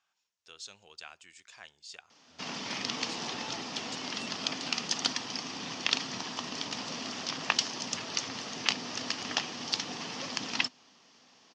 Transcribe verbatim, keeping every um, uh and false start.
的生活家具去看一下。